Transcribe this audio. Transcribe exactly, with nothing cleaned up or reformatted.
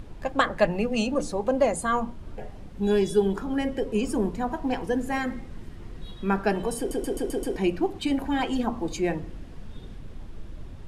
Các bạn cần lưu ý một số vấn đề sau. Người dùng không nên tự ý dùng theo các mẹo dân gian, mà cần có sự sự sự sự, sự thầy thuốc chuyên khoa y học cổ truyền.